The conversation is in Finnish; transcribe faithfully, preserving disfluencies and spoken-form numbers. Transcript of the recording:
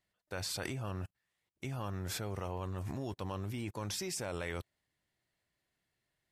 tässä ihan, ihan seuraavan muutaman viikon sisällä,